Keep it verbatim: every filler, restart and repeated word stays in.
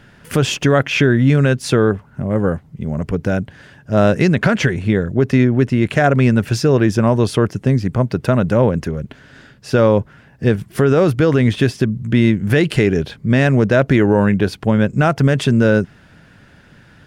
infrastructure units, or however you want to put that, uh, in the country here with the with the academy and the facilities and all those sorts of things. He pumped a ton of dough into it. So if for those buildings just to be vacated, man, would that be a roaring disappointment? Not to mention the